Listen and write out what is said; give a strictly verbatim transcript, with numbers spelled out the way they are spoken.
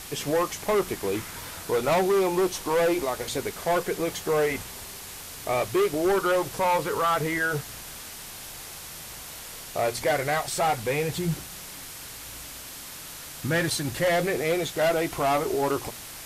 This works perfectly. Well, no room looks great. Like I said, the carpet looks great. Uh, big wardrobe closet right here. Uh, it's got an outside vanity, medicine cabinet, and it's got a private water